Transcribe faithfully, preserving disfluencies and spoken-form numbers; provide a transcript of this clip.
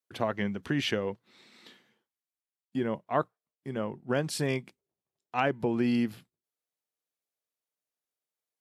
were talking in the pre-show, you know, our, you know, RentSync, I believe